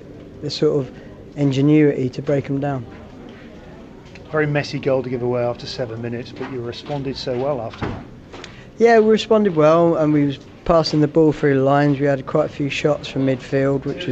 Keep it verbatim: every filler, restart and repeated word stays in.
the sort of ingenuity to break them down. Very messy goal to give away after seven minutes, but you responded so well after that. Yeah, we responded well, and we was passing the ball through the lines. We had quite a few shots from midfield, which was